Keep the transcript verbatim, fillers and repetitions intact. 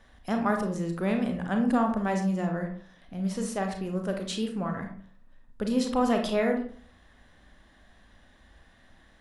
Aunt Martha was as grim and uncompromising as ever, and Missus Saxby looked like a chief mourner. But do you suppose I cared?